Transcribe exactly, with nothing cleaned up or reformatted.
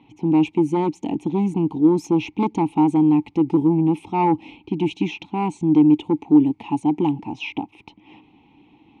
zum Beispiel selbst als riesengroße, splitterfasernackte, grüne Frau, die durch die Straßen der Metropole Casablancas stapft.